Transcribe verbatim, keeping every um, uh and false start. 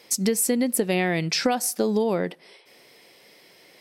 Descendants of Aaron, trust the Lord.